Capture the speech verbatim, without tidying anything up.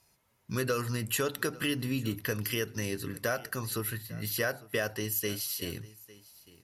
Мы должны четко предвидеть конкретный результат к концу шестьдесят пятой сессии.